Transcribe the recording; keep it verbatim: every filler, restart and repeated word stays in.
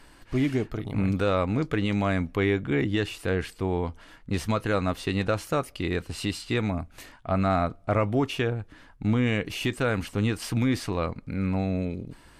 По ЕГЭ принимаем. Да, мы принимаем по ЕГЭ. Я считаю, что, несмотря на все недостатки, эта система, она рабочая. Мы считаем, что нет смысла, ну,